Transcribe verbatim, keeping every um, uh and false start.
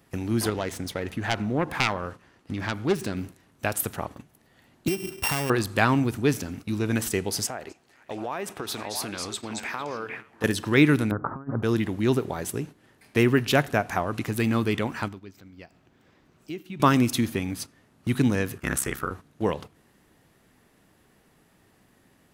and lose their license, right? If you have more power than you have wisdom, that's the problem. If power is bound with wisdom, you live in a stable society. A wise person also knows when power that is greater than their current ability to wield it wisely, they reject that power because they know they don't have the wisdom yet. If you bind these two things, you can live in a safer world.